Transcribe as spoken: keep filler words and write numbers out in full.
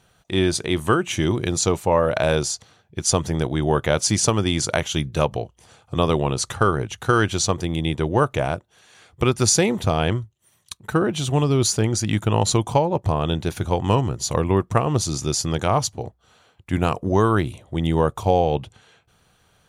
is a virtue insofar as it's something that we work at. See, some of these actually double. Another one is courage. Courage is something you need to work at. But at the same time, courage is one of those things that you can also call upon in difficult moments. Our Lord promises this in the gospel. Do not worry when you are called